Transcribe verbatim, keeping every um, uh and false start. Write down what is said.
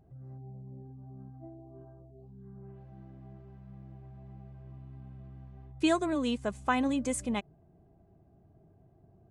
Feel the relief of finally disconnecting.